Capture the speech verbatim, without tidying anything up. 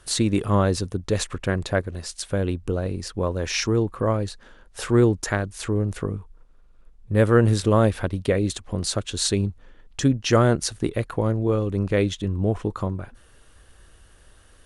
See the eyes of the desperate antagonists fairly blaze, while their shrill cries thrilled Tad through and through. Never in his life had he gazed upon such a scene, two giants of the equine world engaged in mortal combat.